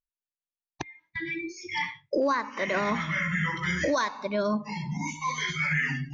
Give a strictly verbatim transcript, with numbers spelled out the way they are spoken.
cuatro, cuatro